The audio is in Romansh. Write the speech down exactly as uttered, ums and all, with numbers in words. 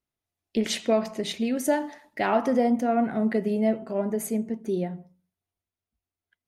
Il sport da sliusa gauda denton aunc adina gronda simpatia.